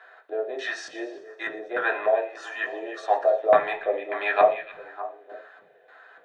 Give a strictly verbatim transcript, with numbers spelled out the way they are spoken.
Le régicide et les événements qui suivront sont acclamés comme des miracles.